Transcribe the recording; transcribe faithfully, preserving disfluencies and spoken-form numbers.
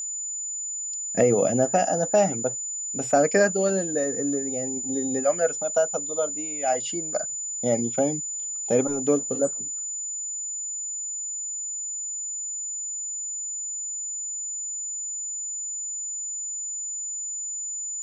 ايوه انا فا... انا فاهم، بس بس على كده الدول اللي, اللي يعني اللي العمله الرسميه بتاعتها الدولار دي عايشين بقى، يعني فاهم؟ تقريبا الدول كلها بت-